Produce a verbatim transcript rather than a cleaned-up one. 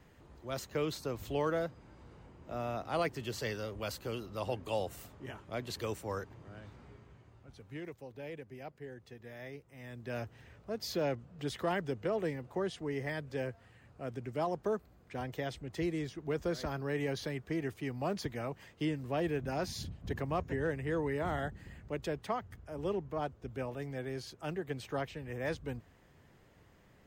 West coast of Florida. Uh, I like to just say the West Coast, the whole Gulf. Yeah. I just go for it. Right. It's a beautiful day to be up here today. And uh, let's uh, describe the building. Of course, we had uh, uh, the developer, John Catsimatidis, with us right. on Radio Saint Pete a few months ago. He invited us to come up here, and here we are. But to talk a little about the building that is under construction, it has been